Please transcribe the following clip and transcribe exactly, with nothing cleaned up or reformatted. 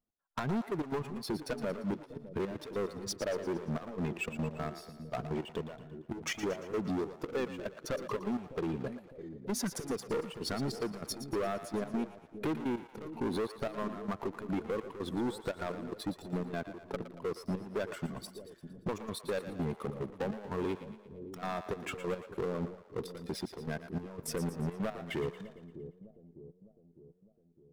A niekedy môžeme si chceme robiť priateľov s nespravodlivým maloničom u nás. Pán Ježiš teda učí a vedí, to je však celkom iný príbeh. My sa chceme spoločne zamyslieť nad situáciami, kedy trochu zostáva nám ako keby horkosť v ústach, alebo cítime nejakú trpkosť, nevďačnosť. Možno ste aj niekomu pomohli a ten človek v podstate si to nejak neocenil, nevážil.